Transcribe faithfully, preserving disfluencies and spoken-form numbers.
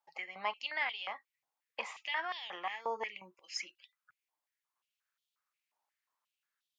de maquinaria estaba al lado del imposible.